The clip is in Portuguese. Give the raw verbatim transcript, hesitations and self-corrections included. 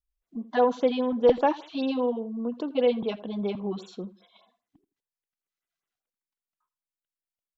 Então seria um desafio muito grande aprender russo.